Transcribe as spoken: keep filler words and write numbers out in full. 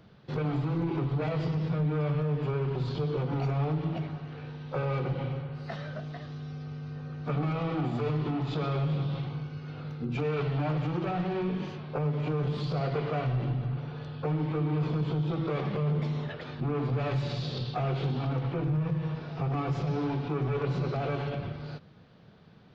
तंजीमी इजलास रखा गया है जो डिस्ट्रिक्ट अभियान और तमाम जोन इंचार्ज जो मौजूदा है और जो साबिका है उनके लिए खुसूसी तौर पर ये इजलास आज मुनक्किद है। हमारे के ज़ेर सदारत